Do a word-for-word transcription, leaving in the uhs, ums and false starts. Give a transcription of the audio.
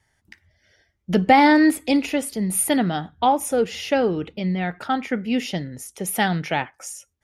The band's interest in cinema also showed in their contributions to soundtracks.